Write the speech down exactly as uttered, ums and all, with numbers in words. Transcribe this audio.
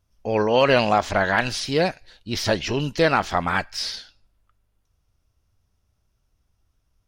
Oloren la fragància i s'ajunten afamats.